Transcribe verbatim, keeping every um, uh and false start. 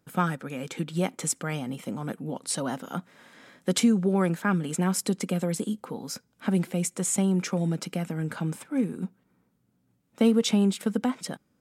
the fire brigade, who'd yet to spray anything on it whatsoever. The two warring families now stood together as equals, having faced the same trauma together and come through. They were changed for the better.